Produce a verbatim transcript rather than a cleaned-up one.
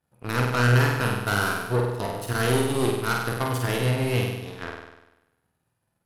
น้ำปานะต่างๆพวกของใช้ที่พระจะต้องใช้แน่ๆนะครับ